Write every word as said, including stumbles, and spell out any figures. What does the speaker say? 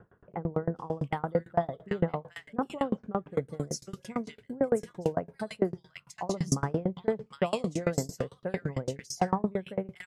and learn all about it, but, you know, not blowing smoke here, Jim. It sounds really cool, like touches all of my interests, all of your interests, certainly, and all of your great